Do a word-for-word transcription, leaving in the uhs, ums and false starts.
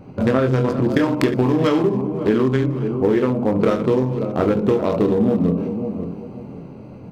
El tema desta construcción que por un euro elude o ir a un contrato aberto a todo o mundo.